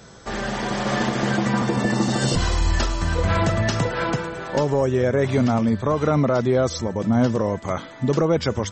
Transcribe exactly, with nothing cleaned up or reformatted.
Ovo je regionalni program Radija Slobodna Evropa. Dobroveče, poštovani